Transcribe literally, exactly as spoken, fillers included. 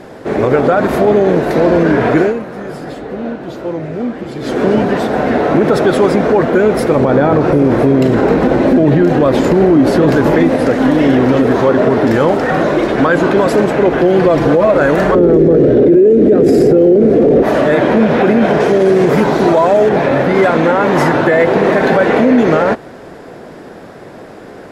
Na verdade foram, foram grandes estudos, foram muitos estudos, muitas pessoas importantes trabalharam com, com, com o Rio Iguaçu e seus defeitos aqui em União da Vitória e Porto União, mas o que nós estamos propondo agora é uma, uma grande ação é, cumprindo com um ritual de análise técnica que vai culminar